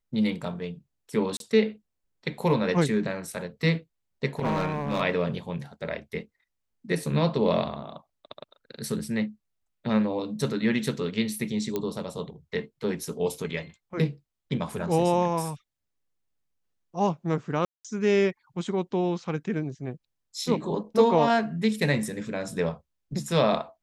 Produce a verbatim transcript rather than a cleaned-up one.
にねんかん勉強して、で、コロナで中断されて、で、コロナの間は日本で働いて、で、その後は、そうですね、あの、ちょっとよりちょっと現実的に仕事を探そうと思って、ドイツ、オーストリアに行って、はい、今、フランスに住んでます。あ、今、フランスでお仕事をされてるんですね。仕事はできてないんですよね、フランスでは。実は、